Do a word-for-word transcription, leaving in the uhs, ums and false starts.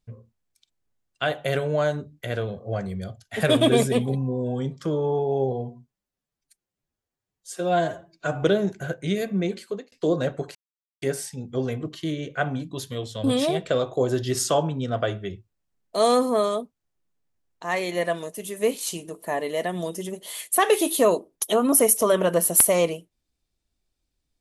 Ah, era um, an- era um anime, ó. Era um desenho muito, sei lá, abran... e é meio que conectou, né? Porque, assim, eu lembro que amigos meus não tinha Hum, aquela coisa de só menina vai ver. aham. Ai, ele era muito divertido, cara. Ele era muito divertido. Sabe o que que eu. Eu não sei se tu lembra dessa série.